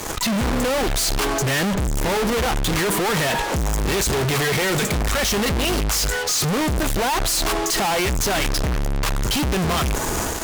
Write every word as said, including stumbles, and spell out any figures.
to your nose. Then fold it up to your forehead. This will give your hair the compression it needs. Smooth the flaps, tie it tight. Keep in mind,